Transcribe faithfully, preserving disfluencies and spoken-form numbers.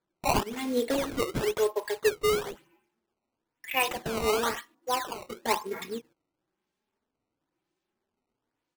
ยังเห็นทำตัวปกติดีใครจะไปรู้ล่ะว่าของแบบนั้น